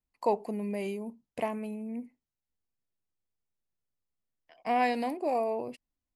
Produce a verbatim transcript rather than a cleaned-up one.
Coco no meio, pra mim. Ah, eu não gosto.